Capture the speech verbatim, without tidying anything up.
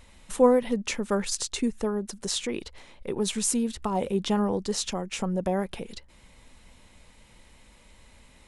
Before it had traversed two-thirds of the street, it was received by a general discharge from the barricade.